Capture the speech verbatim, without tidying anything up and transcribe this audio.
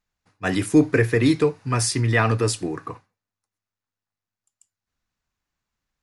Ma gli fu preferito Massimiliano d'Asburgo.